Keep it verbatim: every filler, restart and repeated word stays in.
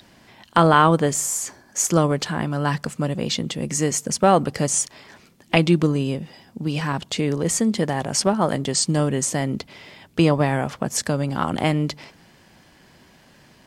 allow this slower time, a lack of motivation to exist as well, because I do believe we have to listen to that as well and just notice and be aware of what's going on. And